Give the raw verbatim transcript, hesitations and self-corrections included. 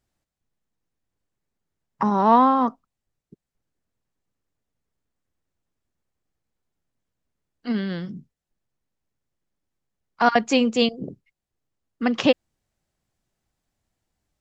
อ๋ออืมเออจริงๆมันเค็ม